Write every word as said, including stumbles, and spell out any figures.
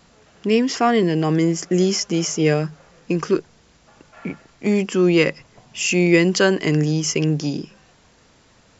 Names found in The nominees' list This Year include Yu Zhuye Xu Yuan Zhen and Lee Seng Gee